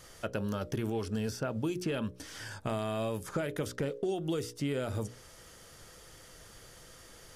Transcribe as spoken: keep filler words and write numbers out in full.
на тревожные события. В Харьковской области